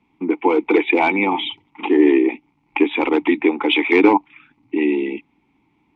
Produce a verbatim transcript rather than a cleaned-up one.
después de trece años que, que se repite un callejero y,